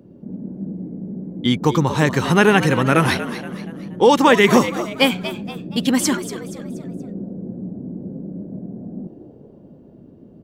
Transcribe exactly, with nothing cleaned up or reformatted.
一刻も早く離れなければならない。オートバイで行こう。ええ、行きましょう。